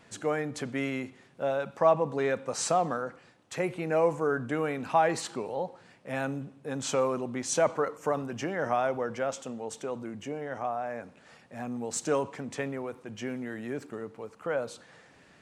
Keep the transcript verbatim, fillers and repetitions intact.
It's going to be uh, probably at the summer taking over doing high school, and and so it'll be separate from the junior high, where Justin will still do junior high and and will still continue with the junior youth group with Chris.